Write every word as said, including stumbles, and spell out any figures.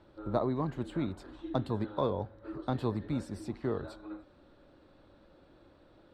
that we won't retreat until the oil, until the peace is secured.